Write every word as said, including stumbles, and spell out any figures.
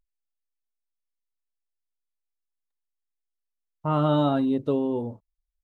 हाँ हाँ, ये तो